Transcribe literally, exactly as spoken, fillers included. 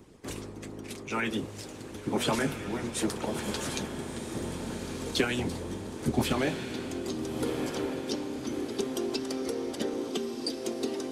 J'aurais dit. Vous confirmez? Oui, monsieur, vous confirmez. Thierry, vous confirmez?